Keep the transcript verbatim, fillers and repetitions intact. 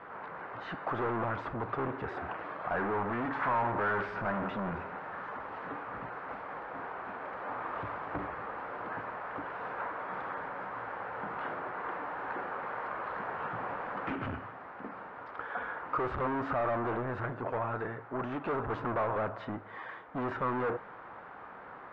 십구 절 말씀부터 읽겠습니다. I will read from verse nineteen. 그 성 사람들이 이삭이 고하되 우리 주께서 보신 바와 같이 이 성에